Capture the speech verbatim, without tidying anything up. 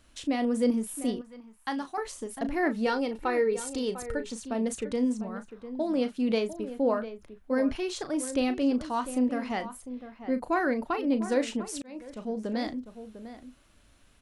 Each man was in his seat, and the horses, a pair of young and fiery steeds purchased by Mister Dinsmore only a few days before, were impatiently stamping and tossing their heads, requiring quite an exertion of strength to hold them in.